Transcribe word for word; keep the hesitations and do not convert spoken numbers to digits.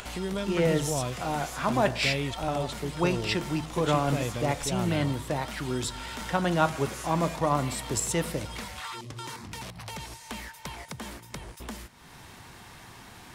is uh, how much uh, weight should we put on vaccine manufacturers coming up with Omicron-specific